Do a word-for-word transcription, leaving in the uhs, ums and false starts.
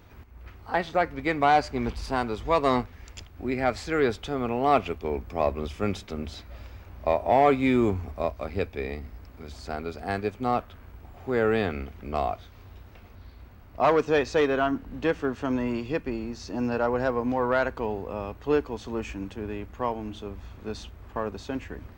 I should like to begin by asking Mister Sanders whether we have serious terminological problems. For instance, uh, are you a, a hippie, Mister Sanders? And if not, wherein not? I would say that I'm different from the hippies in that I would have a more radical uh, political solution to the problems of this part of the century.